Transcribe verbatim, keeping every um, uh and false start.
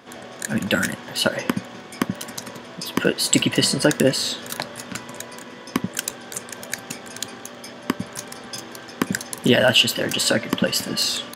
I mean, darn it, sorry. Let's put sticky pistons like this. Yeah, that's just there, just so I could place this.